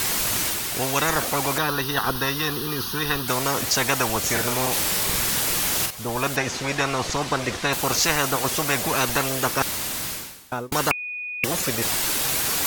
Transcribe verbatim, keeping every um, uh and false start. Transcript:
وورر xogogaal ah cadeeyeen inay soo heli doonaan jagada wasiirnimo dowladda Sweden oo soo bandhigtay qorshaheeda cusub ee ku aadan dhaqaalaha u fidin